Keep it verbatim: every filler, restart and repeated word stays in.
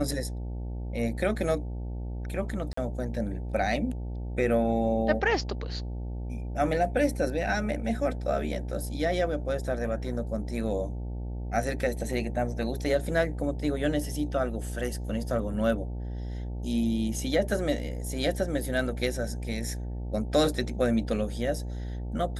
Entonces, eh, creo que no, creo que no tengo cuenta en el Prime, Te pero presto, pues. y- ah, me la prestas, ve, ah, me- mejor todavía, entonces, y ya, ya voy a poder estar debatiendo contigo acerca de esta serie que tanto te gusta, y al final, como te digo, yo necesito algo fresco, necesito algo nuevo. Y si ya estás, me- si ya estás mencionando que esas, que es con todo este tipo de mitologías, no,